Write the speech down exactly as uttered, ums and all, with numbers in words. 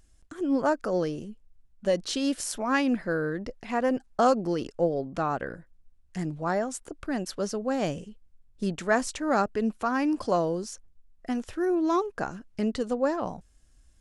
Unluckily, the chief swineherd had an ugly old daughter, and whilst the prince was away, he dressed her up in fine clothes and threw Ilonka into the well.